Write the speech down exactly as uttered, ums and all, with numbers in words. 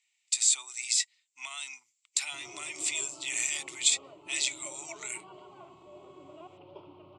to sow these mind time minefields in your head, which, as you grow older,